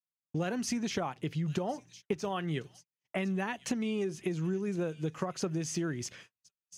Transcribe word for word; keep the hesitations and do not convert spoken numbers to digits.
Let him see the shot. If you don't, it's on you. And that to me is is really the the crux of this series.